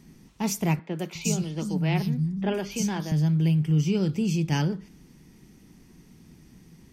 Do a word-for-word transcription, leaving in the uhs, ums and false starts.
Es tracta d'accions de govern relacionades amb la inclusió digital